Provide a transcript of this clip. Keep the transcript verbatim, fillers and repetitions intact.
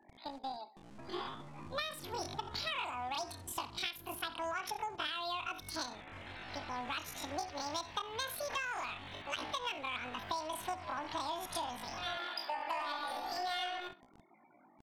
Indeed. Last week, the parallel rate surpassed the psychological barrier of ten. People rushed to nickname it the Messi Dollar, like the number on the famous football player's jersey.